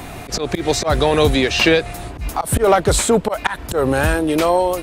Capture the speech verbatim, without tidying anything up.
Until people start going over your shit. I feel like a super actor, man, you know?